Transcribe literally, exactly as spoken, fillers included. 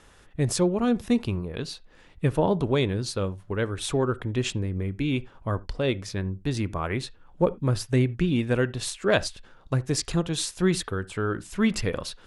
And so what I'm thinking is, if all duennas, of whatever sort or condition they may be, are plagues and busybodies, what must they be that are distressed, like this Countess Three Skirts or Three Tails,